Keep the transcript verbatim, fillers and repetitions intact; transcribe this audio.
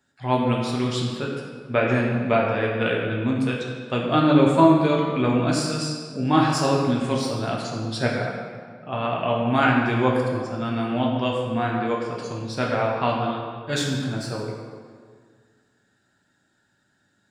problem solution fit بعدين بعدها يبدأ يبني المنتج. طيب أنا لو فاوندر لو مؤسس وما حصلتني الفرصة إني أدخل مسرعة أو ما عندي الوقت، مثلا أنا موظف وما عندي وقت أدخل مسرعة وحاضنة، إيش ممكن أسوي؟